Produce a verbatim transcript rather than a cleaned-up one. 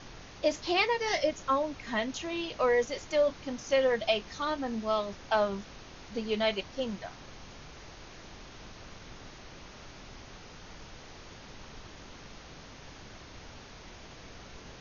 Is Canada its own country, or is it still considered a commonwealth of the United Kingdom?